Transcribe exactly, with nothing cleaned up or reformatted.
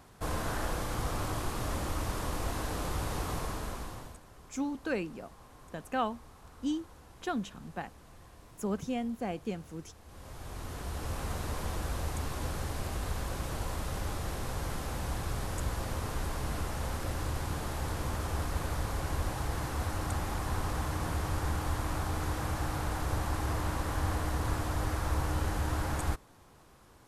猪队友 Let's go 一正常版昨天在电扶梯